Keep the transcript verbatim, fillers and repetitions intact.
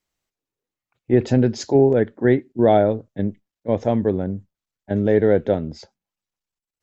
He attended school at Great Ryle in Northumberland and later at Duns.